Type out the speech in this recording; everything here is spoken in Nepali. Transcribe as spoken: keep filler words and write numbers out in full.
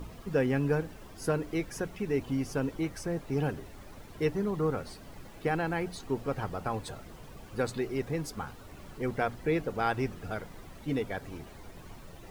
द यङ्गर सन् एकसट्ठीदेखि सन् एक सय तेह्रले एथेनोडोरस क्यानानाइट्सको कथा बताउँछ, जसले एथेन्समा एउटा प्रेतबाधित घर किनेका थिए।